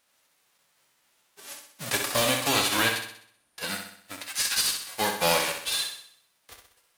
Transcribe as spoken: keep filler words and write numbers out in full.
The chronicle is written in four volumes.